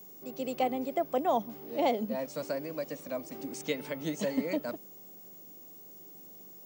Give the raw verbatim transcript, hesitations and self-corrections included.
Di kiri kanan kita penuh, ya, kan? Dan suasana macam seram sejuk sikit bagi saya.